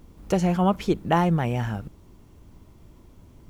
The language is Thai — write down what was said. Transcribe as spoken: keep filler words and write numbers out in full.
จะใช้คำว่าผิดได้ไหมอะครับ